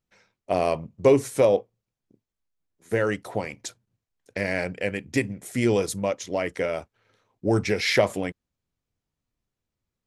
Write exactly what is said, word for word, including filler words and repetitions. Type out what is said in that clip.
Um, both felt very quaint, and and it didn't feel as much like a we're just shuffling